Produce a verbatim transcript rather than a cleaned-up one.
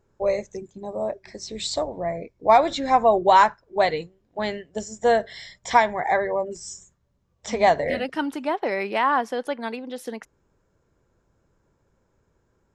way of thinking about it, because you're so right. Why would you have a whack wedding when this is the time where everyone's together? Gonna come together, yeah. So it's like not even just an